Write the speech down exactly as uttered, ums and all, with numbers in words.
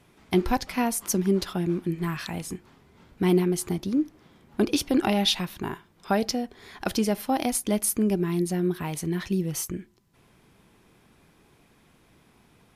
Ein Podcast zum Hinträumen und Nachreisen. Mein Name ist Nadine und ich bin euer Schaffner, heute auf dieser vorerst letzten gemeinsamen Reise nach Livingston.